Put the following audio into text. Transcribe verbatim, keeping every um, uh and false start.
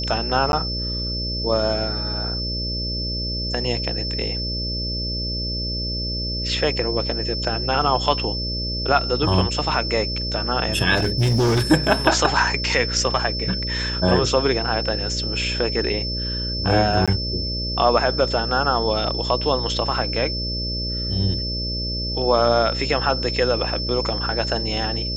بتاع النعنع. و التانية كانت ايه؟ مش فاكر. هو كانت بتاع النعنع وخطوة. لا ده دكتور اه مصطفى حجاج بتاع النعنع مش يعني. عارف مين دول. مصطفى حجاج مصطفى حجاج رامي ايوه صبري كان حاجة تانية بس مش فاكر ايه. ايوه اه, رامي. آه بحب بتاع النعنع و- وخطوة لمصطفى حجاج. مم. وفي كام حد كده بحب له كام حاجة تانية يعني.